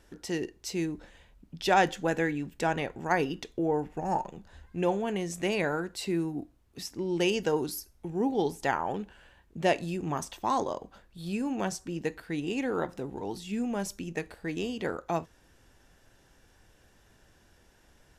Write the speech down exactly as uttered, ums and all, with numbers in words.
to to judge whether you've done it right or wrong. No one is there to lay those rules down that you must follow. You must be the creator of the rules. You must be the creator of